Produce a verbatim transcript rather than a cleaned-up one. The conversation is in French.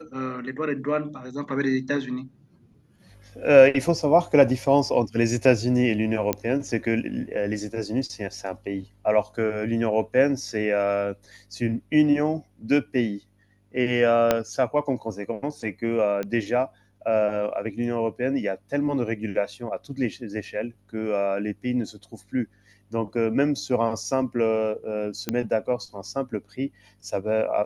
euh, les droits de douane, par exemple, avec les États-Unis? Euh, il faut savoir que la différence entre les États-Unis et l'Union européenne, c'est que les États-Unis, c'est un pays, alors que l'Union européenne, c'est euh, une union de pays. Et euh, ça a quoi comme conséquence? C'est que euh, déjà, euh, avec l'Union européenne, il y a tellement de régulations à toutes les échelles que euh, les pays ne se trouvent plus. Donc, euh, même sur un simple, euh, se mettre d'accord sur un simple prix, ça va